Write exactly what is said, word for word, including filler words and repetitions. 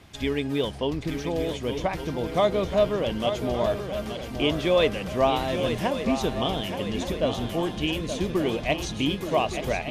steering wheel phone controls, retractable cargo cover, and much more. Enjoy the drive and have peace of mind in this two thousand fourteen Subaru X V Crosstrek.